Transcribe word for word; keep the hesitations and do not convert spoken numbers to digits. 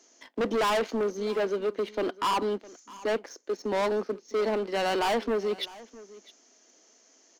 mit Live-Musik, also wirklich von abends sechs bis morgens um zehn haben die da Live-Musik.